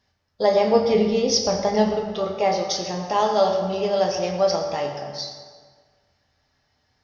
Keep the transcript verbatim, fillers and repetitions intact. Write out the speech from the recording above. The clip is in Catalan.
La llengua kirguís pertany al grup turquès occidental de la família de les llengües altaiques.